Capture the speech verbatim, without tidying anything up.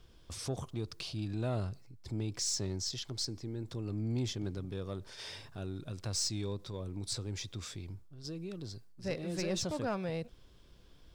להפוך להיות קהילה, it makes sense, יש גם סנטימנט עולמי שמדבר על, על, על תעשיות או על מוצרים שיתופיים, וזה הגיע לזה. ו- ויש פה גם